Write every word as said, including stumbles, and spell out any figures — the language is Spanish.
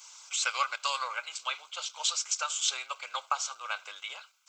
se duerme todo el organismo. Hay muchas cosas que están sucediendo que no pasan durante el día